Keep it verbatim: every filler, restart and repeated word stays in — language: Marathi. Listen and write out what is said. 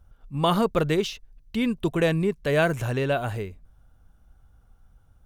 माह प्रदेश तीन तुकड्यांनी तयार झालेला आहे.